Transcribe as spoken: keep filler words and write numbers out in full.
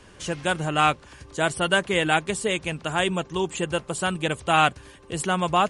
दहशतगर्द हलाक। चारसदा के इलाके से एक इंतहाई मतलूब शिद्दत पसंद गिरफ्तार। इस्लामाबाद